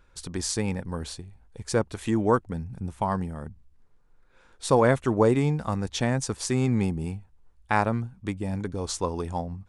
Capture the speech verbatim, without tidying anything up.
to be seen at Mercy, except a few workmen in the farmyard. So after waiting on the chance of seeing Mimi, Adam began to go slowly home.